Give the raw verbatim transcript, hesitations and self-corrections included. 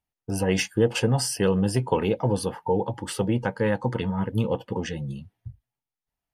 Zajišťuje přenos sil mezi koly a vozovkou a působí také jako primární odpružení.